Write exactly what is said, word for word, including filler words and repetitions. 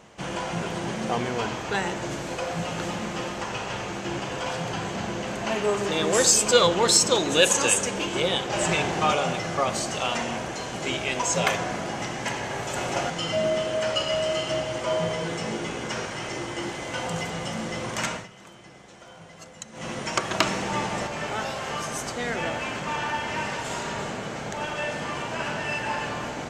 Tell me when. Go ahead. Yeah, we're still we're still lifting. Still yeah, it's getting caught on the crust on the inside. Wow, this is terrible.